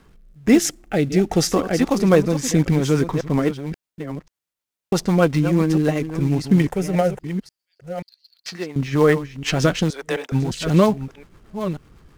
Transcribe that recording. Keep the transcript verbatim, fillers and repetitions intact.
This ideal customer, ideal customer is not the same thing as just a customer. Customer do you like the most? Maybe customers actually enjoy transactions with them the most. You know,